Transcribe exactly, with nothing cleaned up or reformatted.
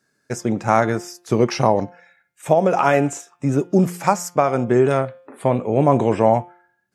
gestrigen Tages zurückschauen. Formel eins, diese unfassbaren Bilder von Romain Grosjean,